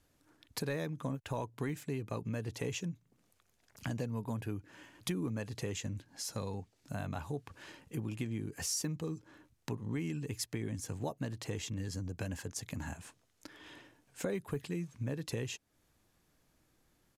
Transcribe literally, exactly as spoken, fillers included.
Today I'm going to talk briefly about meditation, and then we're going to do a meditation. So um, I hope it will give you a simple but real experience of what meditation is and the benefits it can have. Very quickly, meditation.